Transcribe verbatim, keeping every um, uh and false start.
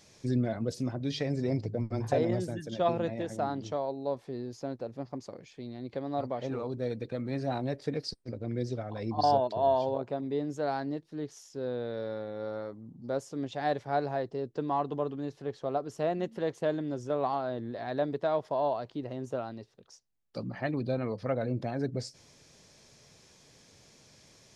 ما- بس ما حددوش هينزل امتى، كمان سنة مثلا هينزل شهر سنتين اي حاجة تسعة من إن دي؟ شاء الله في سنة ألفين وخمسة وعشرين، يعني كمان طب أربع حلو شهور قوي. ده ده كان بينزل على نتفليكس ولا كان بينزل على ايه اه بالظبط اه عشان؟ هو كان بينزل على نتفليكس، آه، بس مش عارف هل هيتم عرضه برضه بنتفليكس ولا لا، بس هي نتفليكس هي اللي منزله الع- الإعلان بتاعه، فاه أكيد هينزل على نتفليكس. طب ما حلو ده، انا بتفرج عليه. انت عايزك بس